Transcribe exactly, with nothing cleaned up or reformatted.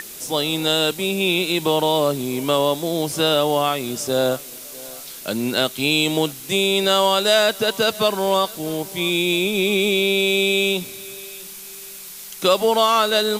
وَوَصَّيْنَا بِهِ إِبْرَاهِيمَ وَمُوسَى وَعِيسَى أَنْ أَقِيمُوا الدِّينَ وَلَا تَتَفَرَّقُوا فِيهِ كَبُرَ عَلَى